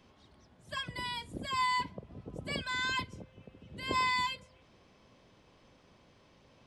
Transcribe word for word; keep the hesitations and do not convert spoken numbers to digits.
Samnes, still match, dead.